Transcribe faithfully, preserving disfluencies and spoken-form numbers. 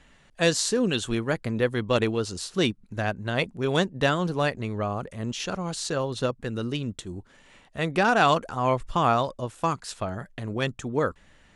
As soon as we reckoned everybody was asleep that night, we went down to Lightning Rod and shut ourselves up in the lean-to, and got out our pile of foxfire and went to work.